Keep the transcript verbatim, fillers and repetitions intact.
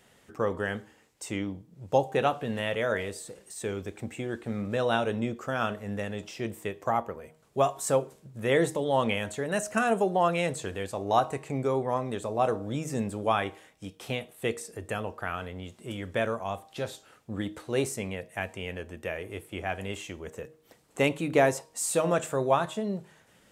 program to bulk it up in that area so the computer can mill out a new crown and then it should fit properly. Well, so there's the long answer, and that's kind of a long answer. There's a lot that can go wrong. There's a lot of reasons why you can't fix a dental crown, and you, you're better off just replacing it at the end of the day if you have an issue with it. Thank you guys so much for watching.